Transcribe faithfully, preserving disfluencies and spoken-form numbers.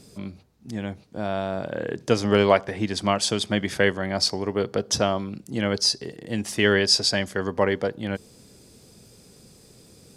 Um, you know, uh, it doesn't really like the heat as much, so it's maybe favoring us a little bit. But um, you know, it's in theory it's the same for everybody. But you know.